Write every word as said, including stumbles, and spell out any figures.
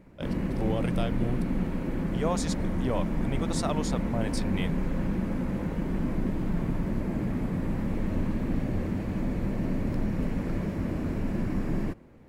Tai ruori tai muuta. Joo, siis joo. Niin kuin tuossa alussa mainitsin, niin